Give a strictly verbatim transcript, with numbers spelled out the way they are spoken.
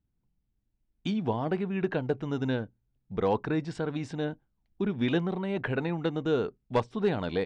ഈ വാടക വീട് കണ്ടെത്തുന്നതിന് ബ്രോക്കറേജ് സർവീസിന് ഒരു വിലനിർണ്ണയ ഘടനയുണ്ടെന്നത് വസ്തുതയാണല്ലേ?